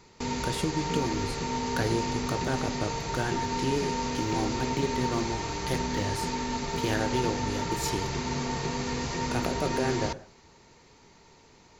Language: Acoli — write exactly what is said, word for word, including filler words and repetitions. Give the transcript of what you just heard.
Kacobi Tongs ka yubo kabaka pa Buganda tye i ngom madit romo hektas pyera aryo wiye abicel. Kaka Baganda